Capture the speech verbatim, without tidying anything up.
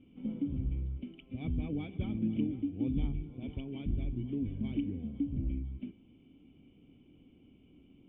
Bàbá wa dá mi lóhùn ọlá, bàbá wa dá mi lóhùn ayọ̀.